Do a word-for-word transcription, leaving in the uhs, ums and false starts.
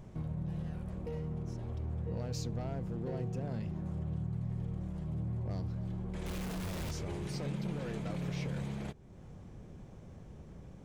Will I survive or will I die? Well, so something to worry about for sure.